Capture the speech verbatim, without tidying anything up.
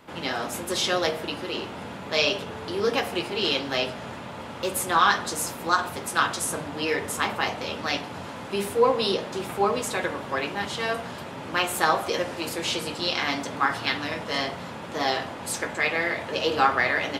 you know, since a show like Furikuri, like, you look at Furikuri and, like, it's not just fluff, it's not just some weird sci-fi thing. Like, before we, before we started recording that show, myself, the other producer, Shizuki, and Mark Handler, the, the scriptwriter, the A D R writer, and the